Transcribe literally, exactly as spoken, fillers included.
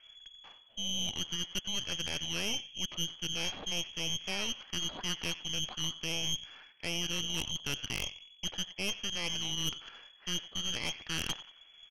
Uh, I do the second one, Evan Adelaide, which is the National Film Prize for the short documentary film Aladdin, What Was Said to Us, which is also nominated for Student Oscars